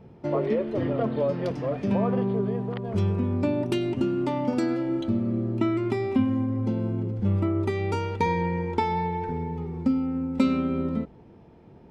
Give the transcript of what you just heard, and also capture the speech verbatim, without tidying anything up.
Поверьте, смотрите, видно.